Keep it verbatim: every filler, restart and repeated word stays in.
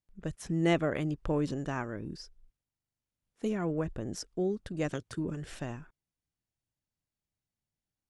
but never any poisoned arrows. They are weapons altogether too unfair.